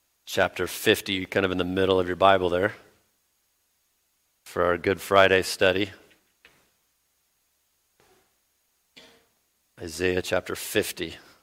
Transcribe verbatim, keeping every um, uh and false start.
chapter fifty, kind of in the middle of your Bible there for our Good Friday study. Isaiah chapter fifty.